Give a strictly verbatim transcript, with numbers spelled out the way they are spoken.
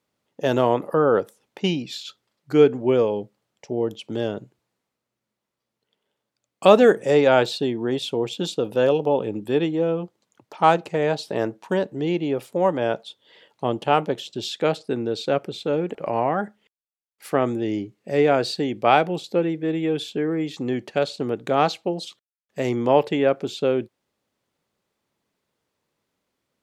and on earth peace, goodwill towards men. Other A I C resources available in video, podcast, and print media formats on topics discussed in this episode are from the A I C Bible Study video series, New Testament Gospels, a multi-episode